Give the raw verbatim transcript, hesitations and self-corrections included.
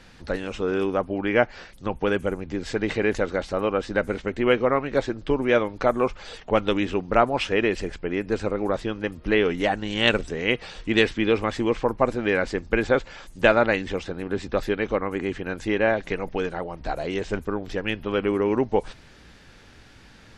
montañoso de deuda pública no puede permitirse ligerezas gastadoras y la perspectiva económica se enturbia, don Carlos, cuando vislumbramos ERES, expedientes de regulación de empleo, ya ni ERTE, ¿eh? y despidos masivos por parte de las empresas, dada la insostenible situación económica y financiera que no pueden aguantar. Ahí es el pronunciamiento del Eurogrupo.